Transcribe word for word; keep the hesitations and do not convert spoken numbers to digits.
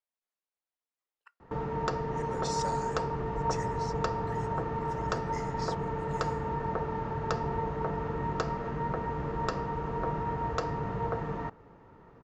You must sign the tenancy agreement before the lease will begin.